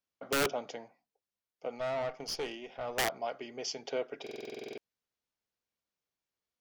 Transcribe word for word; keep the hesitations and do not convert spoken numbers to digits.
bird hunting, but now I can see how that might be misinterpreted.